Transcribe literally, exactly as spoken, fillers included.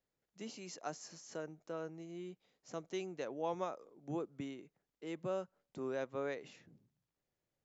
This is certainly something that Walmart would be able to leverage